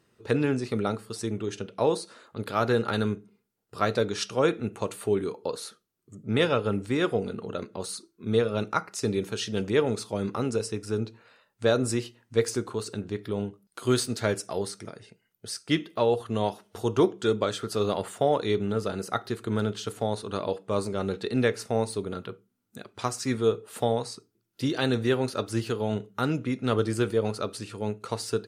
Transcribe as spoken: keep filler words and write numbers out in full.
pendeln sich im langfristigen Durchschnitt aus und gerade in einem breiter gestreuten Portfolio aus mehreren Währungen oder aus mehreren Aktien, die in verschiedenen Währungsräumen ansässig sind, werden sich Wechselkursentwicklungen größtenteils ausgleichen. Es gibt auch noch Produkte, beispielsweise auf Fondsebene, seien es aktiv gemanagte Fonds oder auch börsengehandelte Indexfonds, sogenannte ja, passive Fonds, die eine Währungsabsicherung anbieten, aber diese Währungsabsicherung kostet